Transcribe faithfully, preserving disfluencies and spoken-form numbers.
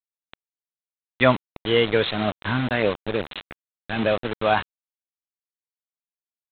よん、自営業者の短大恐れ。短大恐れとは、